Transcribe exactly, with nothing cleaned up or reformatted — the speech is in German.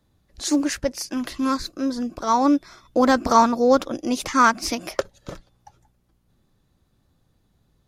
Zugespitzten Knospen sind braun oder braunrot und nicht harzig.